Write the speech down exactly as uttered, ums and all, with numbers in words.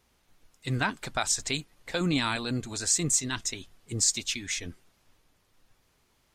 In that capacity, Coney Island was a Cincinnati institution.